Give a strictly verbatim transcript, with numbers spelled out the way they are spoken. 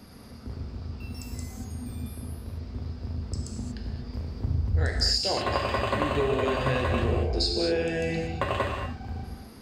Alright, stop. You go ahead and walk this way.